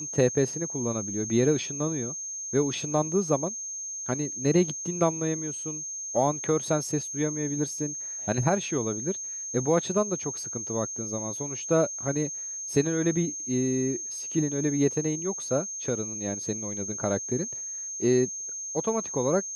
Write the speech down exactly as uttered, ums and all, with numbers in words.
T P'sini kullanabiliyor. Bir yere ışınlanıyor ve ışınlandığı zaman hani nereye gittiğini de anlayamıyorsun. O an körsen ses duyamayabilirsin. Hani her şey olabilir. E bu açıdan da çok sıkıntı baktığın zaman. Sonuçta hani senin öyle bir e, skill'in, öyle bir yeteneğin yoksa Char'ının, yani senin oynadığın karakterin e, otomatik olarak